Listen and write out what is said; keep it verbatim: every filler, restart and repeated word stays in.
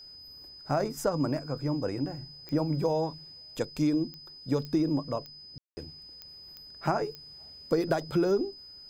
hãy sao mà nè các nhóm bền đây nhóm do chặt kiêng do tiên một đọt hãy bị đạch lớn